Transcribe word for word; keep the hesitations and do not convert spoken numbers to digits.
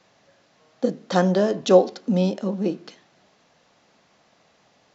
the thunder jolt me awake